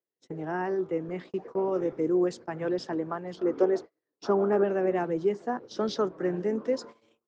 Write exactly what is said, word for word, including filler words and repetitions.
Senegal, de México, de Perú, españoles, alemanes, letones, son una verdadera belleza, son sorprendentes